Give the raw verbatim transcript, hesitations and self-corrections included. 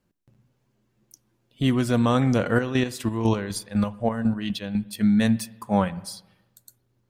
He was among the earliest rulers in the Horn region to mint coins.